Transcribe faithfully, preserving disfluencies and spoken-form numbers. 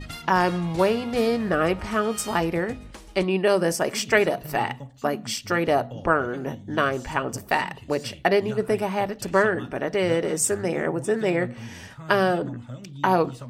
I'm weighing in nine pounds lighter. And you know that's like straight up fat, like straight up burned nine pounds of fat, which I didn't even think I had it to burn, but I did. It's in there. It was in there. Um, I